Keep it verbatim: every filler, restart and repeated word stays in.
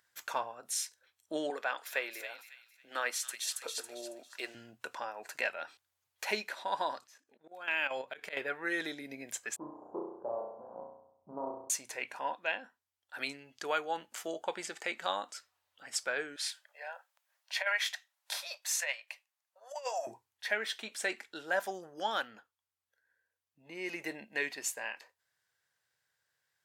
of cards, all about failure. Nice to just put them all in the pile together. Take Heart. Wow. Okay, they're really leaning into this. See Take Heart there. I mean, do I want four copies of Take Heart? I suppose. Yeah. Cherished Keepsake. Whoa! Cherished Keepsake level one. Nearly didn't notice that.